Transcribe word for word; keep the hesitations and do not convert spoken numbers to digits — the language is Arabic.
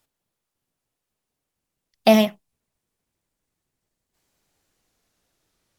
ايه هي؟